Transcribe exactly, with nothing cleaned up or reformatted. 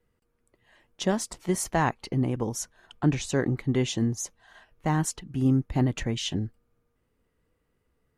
Just this fact enables, under certain conditions, fast beam penetration.